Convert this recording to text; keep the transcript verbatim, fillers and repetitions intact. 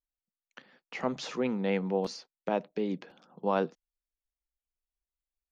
Trump's ring name was "Bad Babe", while